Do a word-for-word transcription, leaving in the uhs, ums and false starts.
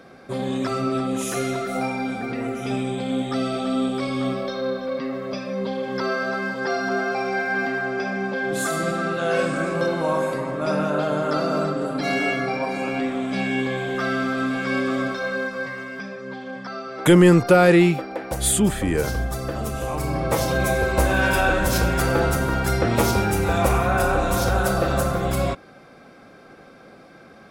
Комментарий Суфия.